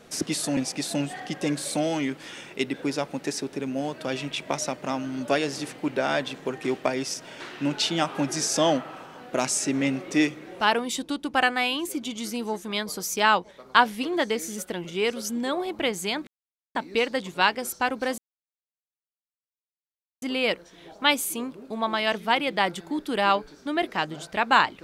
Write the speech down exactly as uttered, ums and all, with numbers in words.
Que sonhos, que sonhos, que tem sonho e depois aconteceu o terremoto, a gente passa para várias dificuldades porque o país não tinha condição para se manter. Para o Instituto Paranaense de Desenvolvimento Social, a vinda desses estrangeiros não representa a perda de vagas para o brasileiro, mas sim uma maior variedade cultural no mercado de trabalho.